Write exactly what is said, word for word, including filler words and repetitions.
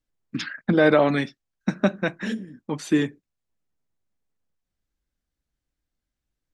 Leider auch nicht. Upsi.